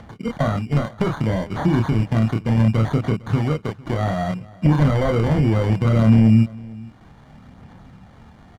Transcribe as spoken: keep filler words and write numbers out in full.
Um, you know, first of all, the suicide concert band does such a terrific job. You're going to love it anyway, but I mean,